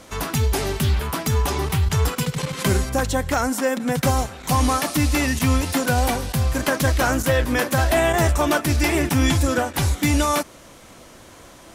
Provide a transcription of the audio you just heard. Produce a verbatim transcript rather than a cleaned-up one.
Kırtaça kan zeb meta qomati dil juytura Kırtaça kan zeb meta e qomati dil juytura Bino